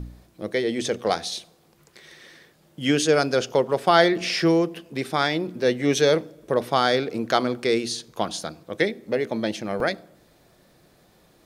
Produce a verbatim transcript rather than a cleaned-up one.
okay, a user class. User underscore profile should define the user profile in camel case constant, okay? Very conventional, right?